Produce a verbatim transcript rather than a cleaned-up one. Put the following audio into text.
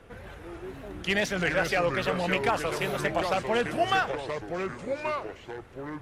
¿Quién es el desgraciado que llamó a mi casa haciéndose pasar por el Puma?